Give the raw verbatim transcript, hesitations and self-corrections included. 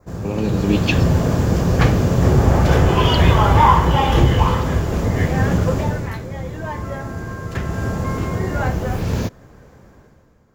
Hablar de los bichos.